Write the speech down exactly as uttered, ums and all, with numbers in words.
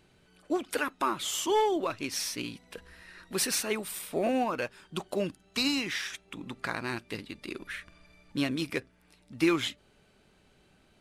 ultrapassou a receita. Você saiu fora do contexto do caráter de Deus. Minha amiga, Deus